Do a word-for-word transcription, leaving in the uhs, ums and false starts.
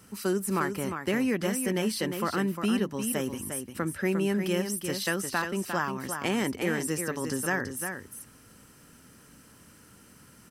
Foods Market. They're your destination for unbeatable savings, from premium gifts to show-stopping flowers and irresistible desserts.